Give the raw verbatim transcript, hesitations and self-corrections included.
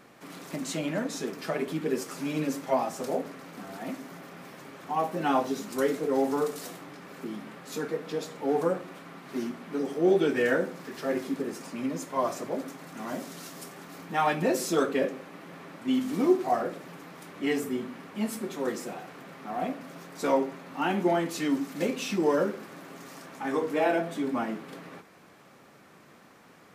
container, so try to keep it as clean as possible. All right. Often I'll just drape it over the circuit, just over the little holder there, to try to keep it as clean as possible. All right. Now in this circuit, the blue part is the inspiratory side. All right. So I'm going to make sure I hook that up to my